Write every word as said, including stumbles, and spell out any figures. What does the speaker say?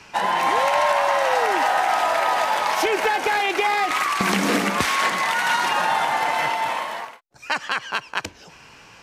Shoot that guy again!